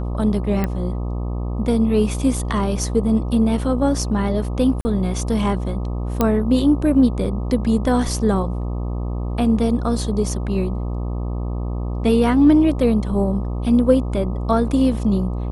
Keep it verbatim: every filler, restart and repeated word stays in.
on the gravel, then raised his eyes with an ineffable smile of thankfulness to heaven for being permitted to be thus loved, and then also disappeared. The young man returned home and waited all the evening